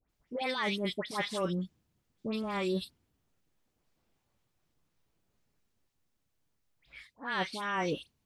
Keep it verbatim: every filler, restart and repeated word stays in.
เรียรายเงินประชาชนยังไงอ่าใช่